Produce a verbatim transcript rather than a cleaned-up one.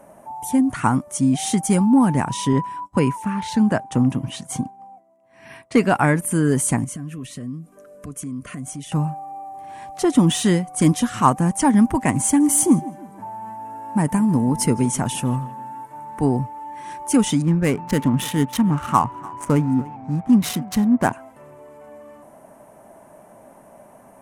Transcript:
天堂及世界末了时会发生的种种事情。这个儿子想象入神，不禁叹息说，这种事简直好的叫人不敢相信。麦当奴却微笑说，不，就是因为这种事这么好，所以一定是真的。